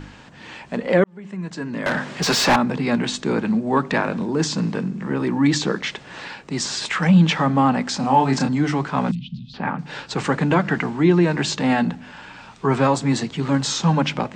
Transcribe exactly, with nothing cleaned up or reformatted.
And everything that's in there is a sound that he understood and worked at and listened and really researched. These strange harmonics and all these unusual combinations of sound. So for a conductor to really understand Ravel's music, you learn so much about the